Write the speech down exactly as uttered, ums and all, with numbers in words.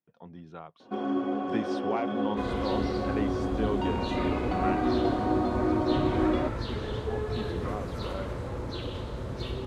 on these apps. They swipe non-stop and they still get zero match.